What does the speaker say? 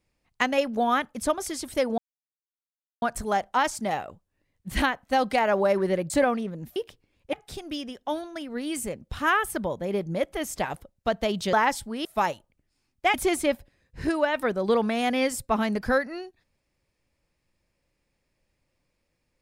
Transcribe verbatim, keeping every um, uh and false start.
And they want, it's almost as if they want, want to let us know that they'll get away with it. So don't even think. It can be the only reason possible they'd admit this stuff, but they just last week fight. That's as if whoever the little man is behind the curtain